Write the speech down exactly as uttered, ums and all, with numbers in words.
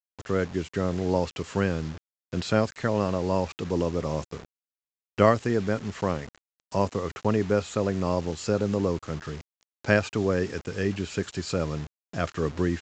after Edgar's Journal lost a friend, and South Carolina lost a beloved author. Dorothea Benton Frank, author of twenty best-selling novels set in the Lowcountry, passed away at the age of sixty-seven after a brief